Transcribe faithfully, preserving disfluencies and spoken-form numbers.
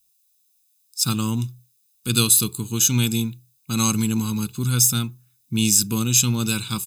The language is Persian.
سلام، به داستاکو خوش اومدین. من آرمین محمدپور هستم، میزبان شما در هفت